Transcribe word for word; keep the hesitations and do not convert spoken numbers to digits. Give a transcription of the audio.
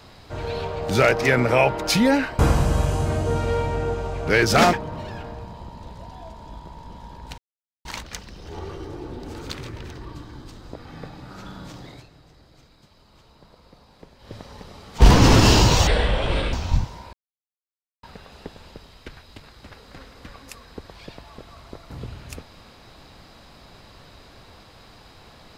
Seid ihr ein Raubtier? Resam?